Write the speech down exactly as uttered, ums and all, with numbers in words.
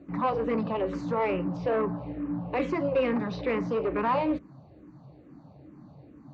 causes any kind of strain. So I shouldn't be under stress either, but I am